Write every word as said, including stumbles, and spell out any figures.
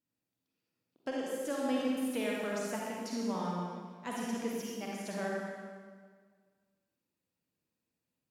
But it still made him stare for a second too long as he took his seat next to her.